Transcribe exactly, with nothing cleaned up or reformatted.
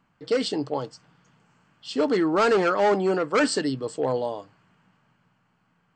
Vacation points. She'll be running her own university before long.